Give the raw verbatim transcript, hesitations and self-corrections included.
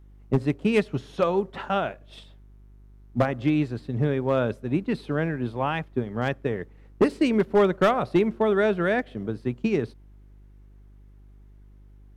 And Zacchaeus was so touched by Jesus and who he was that he just surrendered his life to him right there. This is even before the cross, even before the resurrection. But Zacchaeus